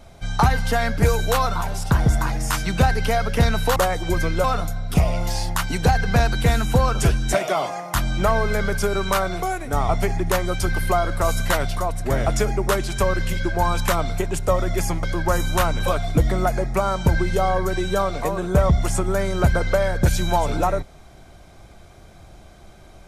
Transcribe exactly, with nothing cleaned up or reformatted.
Ice chain, pure water. Ice, ice, ice. You got the cab, but can't afford. Bag with a lot of cash. You got the bag, but can't afford it. Take off. No limit to the money. money. Nah. I picked the gang up, took a flight across the country. Across the I took the waitress, told her keep the ones coming. Hit the store to get some the rate running. Fuck. Looking like they blind, but we already on it. In the left with Celine, like that bag that she wanted. A lot of